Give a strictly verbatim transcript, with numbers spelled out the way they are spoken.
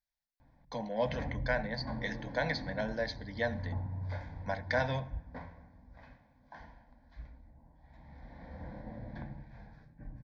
Como otros tucanes, el tucán esmeralda es brillante, marcado